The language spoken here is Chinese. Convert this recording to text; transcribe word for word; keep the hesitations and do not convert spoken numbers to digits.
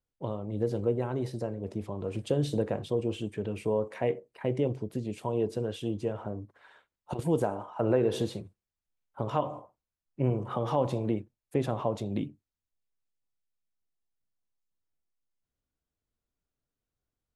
呃，你的整个压力是在那个地方的，是真实的感受，就是觉得说开开店铺自己创业真的是一件很很复杂、很累的事情，很耗，嗯，很耗精力，非常耗精力。